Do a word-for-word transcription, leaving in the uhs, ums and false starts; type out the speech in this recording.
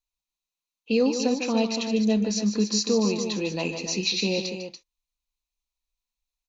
He also tried to remember some good stories to relate as he shared it.